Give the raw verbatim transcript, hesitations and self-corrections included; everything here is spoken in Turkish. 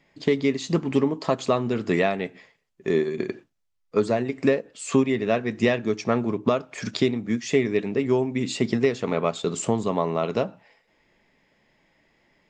Türkiye gelişi de bu durumu taçlandırdı. Yani e, özellikle Suriyeliler ve diğer göçmen gruplar Türkiye'nin büyük şehirlerinde yoğun bir şekilde yaşamaya başladı son zamanlarda.